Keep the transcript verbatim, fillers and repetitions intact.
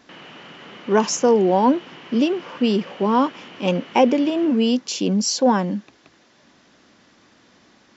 Russel Wong, Lim Hwee Hua and Adelene Wee Chin Suan.